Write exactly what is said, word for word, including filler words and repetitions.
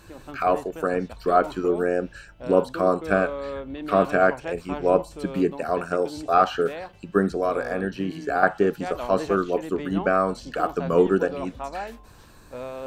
Powerful frame, drive to the rim, loves contact, contact, and he loves to be a downhill slasher. He brings a lot of energy. He's active. He's a hustler. Loves the rebounds. He's got the motor that needs.